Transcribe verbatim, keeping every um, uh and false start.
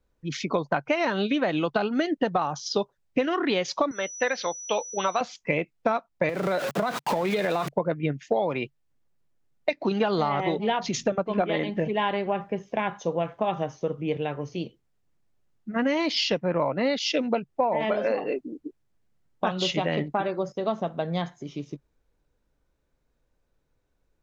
difficoltà, che è a un livello talmente basso che non riesco a mettere sotto una vaschetta per raccogliere l'acqua che viene fuori. E quindi al lato eh, sistematicamente conviene infilare qualche straccio, qualcosa, assorbirla così. Ma ne esce però, ne esce un bel po'. Eh, lo so. Quando si ha a che fare con queste cose, a bagnarsi ci si